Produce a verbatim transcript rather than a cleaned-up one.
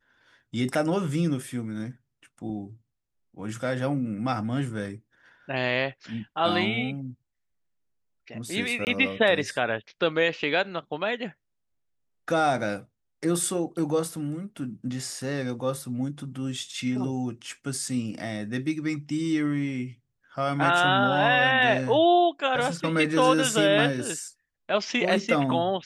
E ele tá novinho no filme, né? Tipo, hoje o cara já é um marmanjo, velho. É. Ali. Então, não E, sei se vai e e de rolar o séries, teste. cara? Tu também é chegado na comédia? Cara, eu sou, eu gosto muito de série, eu gosto muito do estilo, tipo assim, é, The Big Bang Theory, How I Met Your Ah, é. Mother, Uh, cara, eu essas assisti comédias todas assim, essas. mas. É o si- Ou é então, sitcom,